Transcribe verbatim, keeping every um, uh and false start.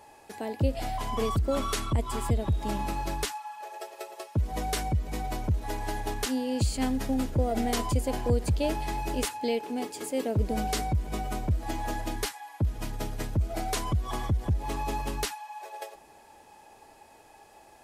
निकाल के ड्रेस को अच्छे से रखती हूँ। ये शंख को अब मैं अच्छे से पोंछ के इस प्लेट में अच्छे से रख दूँगी।